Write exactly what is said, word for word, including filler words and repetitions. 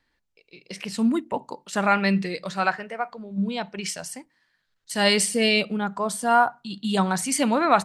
eh, es que son muy poco. O sea, realmente, o sea, la gente va como muy a prisas, ¿eh? O sea, es eh, una cosa y, y aún así se mueve bastante.